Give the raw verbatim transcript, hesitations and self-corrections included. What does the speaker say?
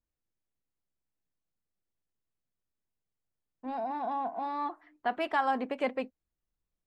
Mm, mm, mm, mm. Tapi kalau dipikir-pikir